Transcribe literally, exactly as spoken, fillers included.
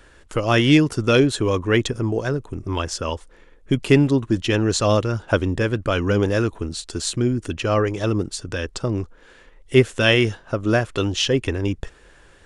For I yield to those who are greater and more eloquent than myself, who, kindled with generous ardour, have endeavoured by Roman eloquence to smooth the jarring elements of their tongue, if they have left unshaken any